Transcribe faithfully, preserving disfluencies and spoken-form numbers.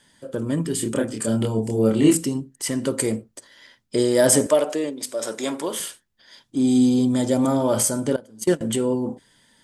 Actualmente estoy practicando powerlifting. Siento que eh, hace parte de mis pasatiempos y me ha llamado bastante la atención. Yo